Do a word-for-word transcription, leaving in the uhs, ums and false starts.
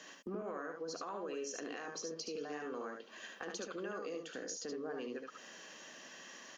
Moore was always an absentee landlord and took no interest in running the